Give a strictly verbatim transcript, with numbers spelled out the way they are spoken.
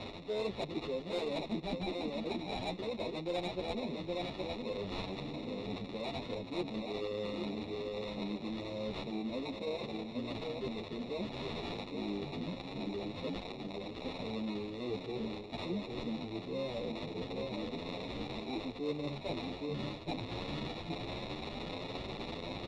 Todos los caprichos, ¿no? ¿Dónde van a hacer la luz? ¿Dónde van a hacer la luz? ¿Qué van a hacer aquí? El médico, el médico, el centro, y el centro, y